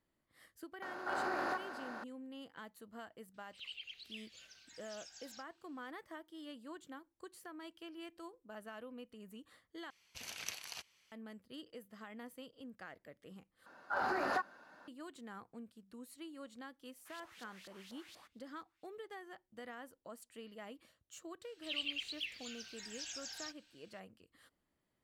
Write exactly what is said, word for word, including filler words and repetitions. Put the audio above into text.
Super animation मंत्री gym Hume ने आज सुबह इस बात की अ, इस बात को माना था कि ये योजना कुछ समय के लिए तो बाजारों में तेजी ला। प्रधानमंत्री इस धारणा से इनकार करते हैं। योजना उनकी दूसरी योजना के साथ काम करेगी, जहां उम्र दरा- दराज ऑस्ट्रेलियाई छोटे घरों में शिफ्ट होने के लिए प्रोत्साहित किए जाएंगे।